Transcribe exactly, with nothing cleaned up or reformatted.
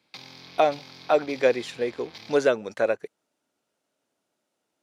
आं आंनि गारि सुनायखौ मोजां मोनथाराखै।